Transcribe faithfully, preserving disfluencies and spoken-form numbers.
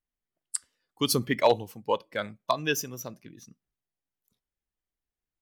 kurz und Pick auch noch von Bord gegangen. Dann wäre es interessant gewesen.